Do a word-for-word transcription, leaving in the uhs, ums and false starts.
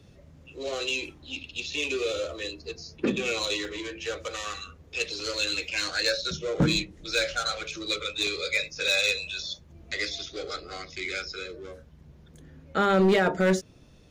Warren, you, you, you seem to, uh, I mean, it's you've been doing it all year, but you've been jumping on pitches early in the count. I guess just what were you, was that kind of what you were looking to do again today? And just, I guess just what went wrong for you guys today as well? Um, yeah, personally,